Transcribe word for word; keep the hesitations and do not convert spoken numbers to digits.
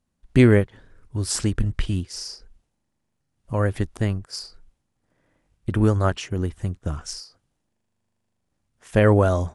spirit will sleep in peace, or if it thinks, it will not surely think thus. Farewell.